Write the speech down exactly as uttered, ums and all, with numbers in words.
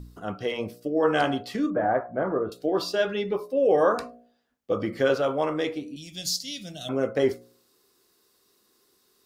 I'm paying four ninety-two back. Remember, it was four seventy before, but because I want to make it even Steven, I'm going to pay